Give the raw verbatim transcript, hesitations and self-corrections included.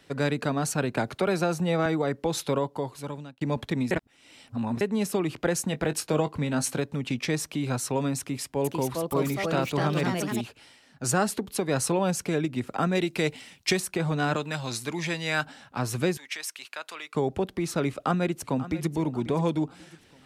Garrigua Masaryka, ktoré zaznievajú aj po sto rokoch s rovnakým optimizmom. Predniesol ich presne pred sto rokmi na stretnutí českých a slovenských spolkov v Spojených štátoch amerických. Zástupcovia Slovenskej ligy v Amerike, Českého národného združenia a Zväzu českých katolíkov podpísali v americkom Pittsburghu dohodu,